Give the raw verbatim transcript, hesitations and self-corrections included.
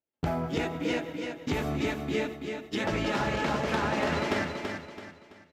Yip, yip, yip, yip, yip, yip, yip, yippee-yi-yi-yi.